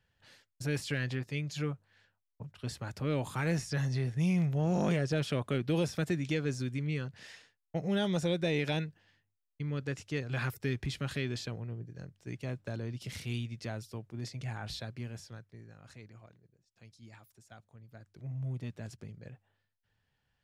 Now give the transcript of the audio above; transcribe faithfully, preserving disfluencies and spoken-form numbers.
مثلا استرنجر تینگز رو قسمت‌های آخر استرنجر تینگ وای عجب شاهکاری، دو قسمت دیگه به زودی میان. اونم مثلا دقیقاً این مدتی که هفته پیش من خیلی داشتم اونو میدیدم. یکی از دلایلی که خیلی جذاب بودش این که هر شب یه قسمت میدیدم و خیلی حال میداد تا اینکه یه هفته صبر کنی بعد اون مودت از بین بره.